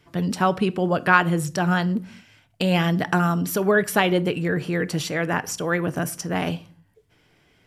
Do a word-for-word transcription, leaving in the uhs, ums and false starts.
and tell people what God has done. And um, so we're excited that you're here to share that story with us today.